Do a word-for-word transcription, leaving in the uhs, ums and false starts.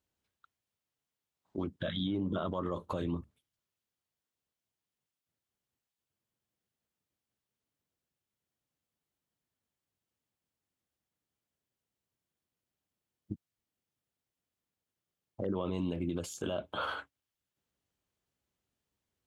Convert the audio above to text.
والباقيين بقى بره القايمة. حلوة منك دي بس لا.